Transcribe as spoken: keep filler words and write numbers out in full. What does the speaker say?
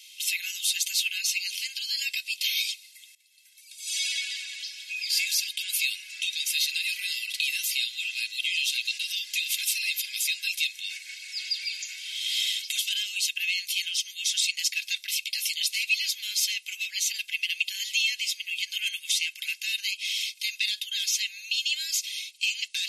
catorce grados a estas horas en el centro de la capital. Sirsa Automoción, tu concesionario Renault y Dacia Huelva y Bollullos al Condado, te ofrece la información del tiempo. Pues para hoy se prevén cielos nubosos sin descartar precipitaciones débiles, más eh, probables en la primera mitad del día, disminuyendo la nubosidad por la tarde. Temperaturas eh, mínimas en